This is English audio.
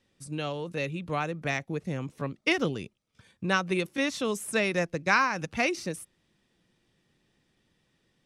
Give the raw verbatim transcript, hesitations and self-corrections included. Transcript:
know that he brought it back with him from Italy. Now, the officials say that the guy, the patient,